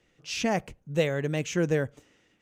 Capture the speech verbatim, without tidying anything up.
check there to make sure they're